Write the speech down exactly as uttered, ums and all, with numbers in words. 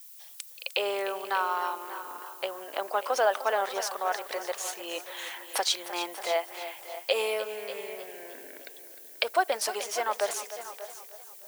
è, una, è, un, è un qualcosa dal quale non riescono a riprendersi facilmente. E, e poi penso che si siano persi